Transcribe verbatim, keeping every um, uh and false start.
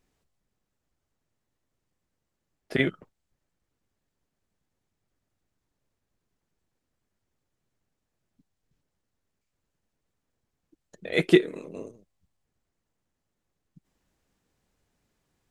Sí, es que